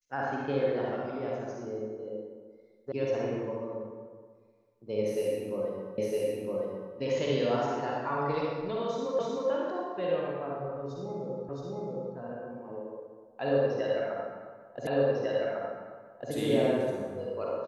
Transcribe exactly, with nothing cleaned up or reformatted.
Así que de las familias así de, de- de- quiero salir un poco de, de ese tipo de, ese tipo de, de serie básica, aunque no consumo, consumo tanto, pero cuando consumo me gusta, consumo me gusta ver como algo, algo que sea atrapante, así, algo que sea atrapante. Así que voy a Sí, ver un poco de justo. deporte.